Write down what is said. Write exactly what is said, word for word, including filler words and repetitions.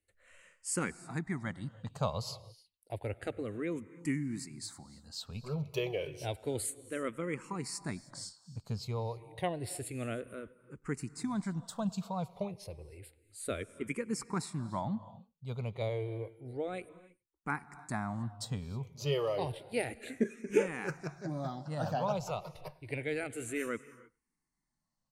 So, I hope you're ready, because I've got a couple of real doozies for you this week. Real dingers. Now, of course, there are very high stakes, because you're currently sitting on a, a, a pretty two hundred twenty-five points, I believe. So, if you get this question wrong, you're going to go right back down to... Zero. Oh, yeah. yeah. Well, yeah, okay. Rise up. You're going to go down to zero